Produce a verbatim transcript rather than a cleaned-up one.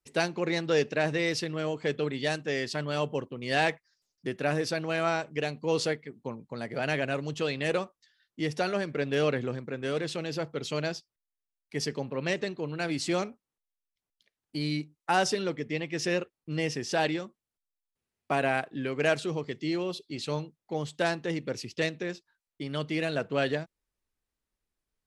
están corriendo detrás de ese nuevo objeto brillante, de esa nueva oportunidad, detrás de esa nueva gran cosa que, con, con la que van a ganar mucho dinero. Y están los emprendedores. Los emprendedores son esas personas que se comprometen con una visión y hacen lo que tiene que ser necesario para lograr sus objetivos y son constantes y persistentes y no tiran la toalla